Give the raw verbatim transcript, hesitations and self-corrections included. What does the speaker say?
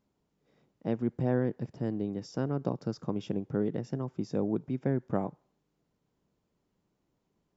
every parent attending their son or daughter's commissioning parade as an officer would be very proud